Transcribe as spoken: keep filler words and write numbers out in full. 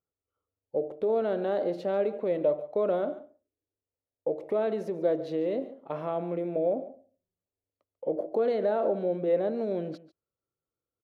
okutoorana eki arikwenda kukora, okutwarizibwa gye aha murimo, okukorera omu mbeera nungi.